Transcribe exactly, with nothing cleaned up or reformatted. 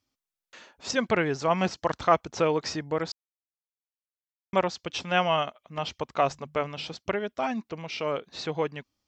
Всім привіт, з вами Спортхаб і це Олексій Борисов. Ми розпочнемо наш подкаст, напевно, що з привітань, тому що сьогодні